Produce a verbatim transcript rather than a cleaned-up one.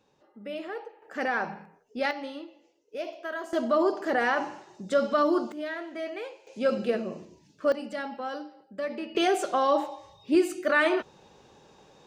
बेहद खराब यानी एक तरह से बहुत खराब जो बहुत ध्यान देने योग्य हो। For example the details of his crime